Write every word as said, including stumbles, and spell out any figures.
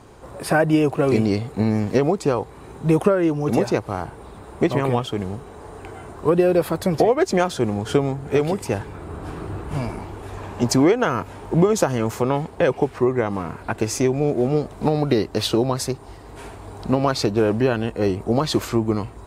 Sadia kura we nie mm emotia o de kura we emotia emotia pa betimi am aso ni mu o de de fatum o betimi aso ni mu so mu emotia mm nti we na obo nsa henfo no e ko program a akese mu omu no mu de eso mu ase no ma shejere bia ne eh o ma se frugu no